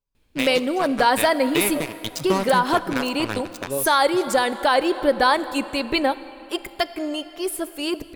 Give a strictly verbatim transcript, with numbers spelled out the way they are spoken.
ਮੈਨੂੰ ਅੰਦਾਜ਼ਾ ਨਹੀਂ ਸੀ ਕਿ ਗ੍ਰਾਹਕ ਮੇਰੇ ਤੋਂ ਸਾਰੀ ਜਾਣਕਾਰੀ ਪ੍ਰਦਾਨ ਕੀਤੇ ਬਿਨਾਂ ਇੱਕ ਤਕਨੀਕੀ ਸਫੇਦ